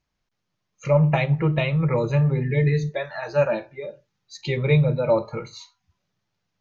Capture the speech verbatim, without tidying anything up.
From time to time Rosen wielded his pen as a rapier, skewering other authors.